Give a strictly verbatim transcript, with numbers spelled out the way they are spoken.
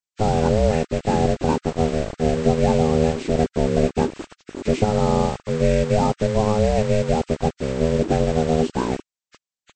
per evitare troppo un bugnolone su Repubblica. Ci sono gli idioti buoni e gli idioti cattivi, dipende da dove stai.